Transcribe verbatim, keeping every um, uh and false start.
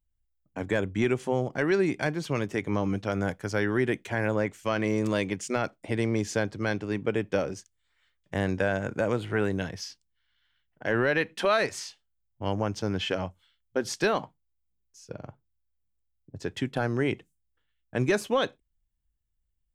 I've got a beautiful, I really, I just want to take a moment on that because I read it kind of like funny, like it's not hitting me sentimentally, but it does. And uh, that was really nice. I read it twice. Well, once on the show, but still, it's, uh, it's a two-time read. And guess what?